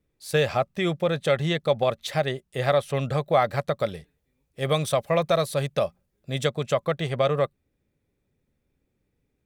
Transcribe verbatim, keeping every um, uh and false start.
ସେ ହାତୀ ଉପରେ ଚଢ଼ି ଏକ ବର୍ଚ୍ଛାରେ ଏହାର ଶୁଣ୍ଢକୁ ଆଘାତ କଲେ ଏବଂ ସଫଳତାର ସହିତ ନିଜକୁ ଚକଟି ହେବାରୁ ରକ୍ଷା କରିଥିଲେ ।